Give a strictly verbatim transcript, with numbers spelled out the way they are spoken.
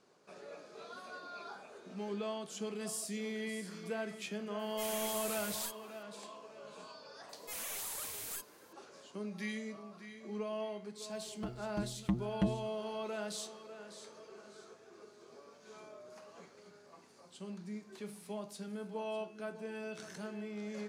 مولا چو رسید در کنارش، چون دید او را به چشم اشک بارش، چون دید که فاطمه با قد خمیر